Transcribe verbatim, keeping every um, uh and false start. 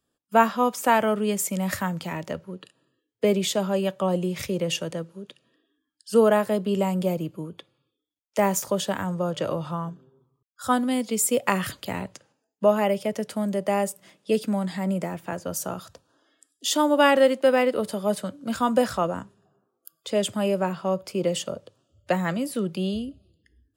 وهاب سر را روی سینه خم کرده بود. به ریشه های قالی خیره شده بود. زورق بیلنگری بود. دستخوش امواج اوهام. خانم ادریسی اخم کرد. با حرکت تند دست یک منحنی در فضا ساخت. شامو بردارید ببرید اتاقاتون. میخوام بخوابم. چشمهای وهاب تیره شد. به همین زودی؟